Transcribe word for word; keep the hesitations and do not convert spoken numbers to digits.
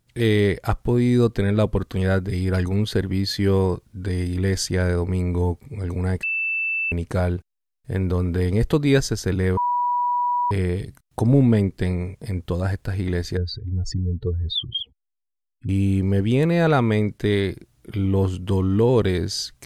Eh, ¿has podido tener la oportunidad de ir a algún servicio de iglesia de domingo, alguna dominical, en donde en estos días se celebra eh, comúnmente en, en todas estas iglesias el nacimiento de Jesús? Y me viene a la mente los dolores